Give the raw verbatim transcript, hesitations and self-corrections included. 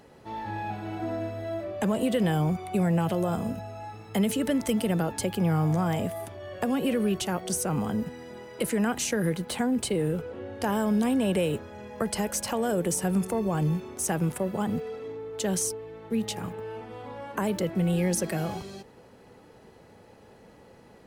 I want you to know you are not alone. And if you've been thinking about taking your own life, I want you to reach out to someone. If you're not sure who to turn to, dial nine eight eight or text hello to seven four one, seven four one. Just reach out. I did many years ago.